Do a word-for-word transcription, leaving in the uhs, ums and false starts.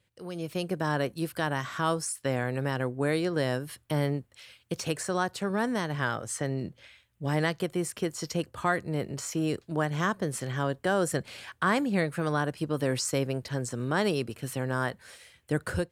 When you think about it, you've got a house there no matter where you live, and it takes a lot to run that house. And why not get these kids to take part in it and see what happens and how it goes? And I'm hearing from a lot of people they're saving tons of money because they're not, they're cook,